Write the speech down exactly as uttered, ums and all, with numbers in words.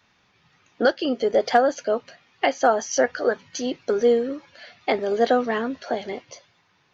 Looking through the telescope, I saw a circle of deep blue and the little round planet.